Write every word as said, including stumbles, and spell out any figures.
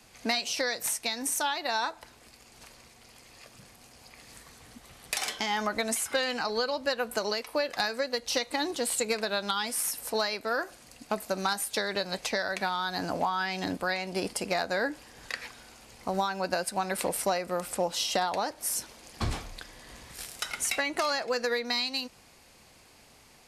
Make sure it's skin side up. And we're going to spoon a little bit of the liquid over the chicken just to give it a nice flavor of the mustard and the tarragon and the wine and brandy together, along with those wonderful flavorful shallots. Sprinkle it with the remaining